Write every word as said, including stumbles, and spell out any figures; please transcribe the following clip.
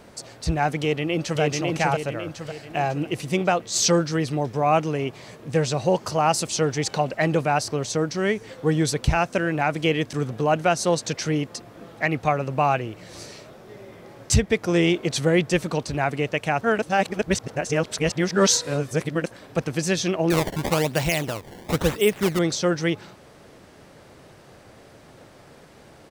to navigate an interventional catheter. Um, if you think about surgeries more broadly, there's a whole class of surgeries called endovascular surgery, where you use a catheter navigated through the blood vessels to treat any part of the body. Typically, it's very difficult to navigate that catheter, but the physician only has control of the handle. Because if you're doing surgery